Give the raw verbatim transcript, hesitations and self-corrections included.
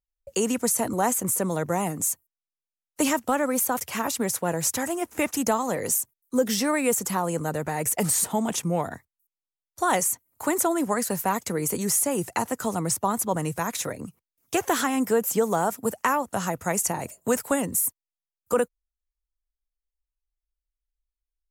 eighty percent less than similar brands. They have buttery soft cashmere sweaters starting at fifty dollars, luxurious Italian leather bags, and so much more. Plus, Quince only works with factories that use safe, ethical, and responsible manufacturing. Get the high-end goods you'll love without the high price tag with Quince. Go to